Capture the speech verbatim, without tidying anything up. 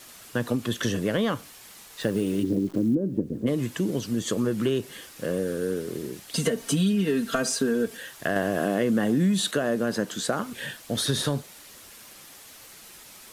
Parce que j'avais rien. J'avais pas de meubles, j'avais rien du tout. On se me surmeublait euh, petit à petit, euh, grâce euh, à Emmaüs, grâce à tout ça. On se sent